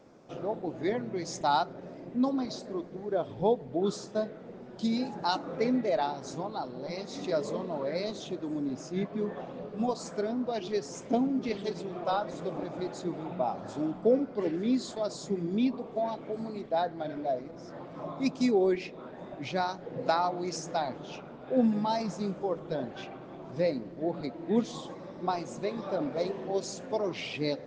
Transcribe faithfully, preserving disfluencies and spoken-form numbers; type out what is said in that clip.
no governo do estado, numa estrutura robusta que atenderá a zona leste e a zona oeste do município, mostrando a gestão de resultados do prefeito Silvio Barros, um compromisso assumido com a comunidade maringaense e que hoje já dá o start. O mais importante, vem o recurso, mas vem também os projetos.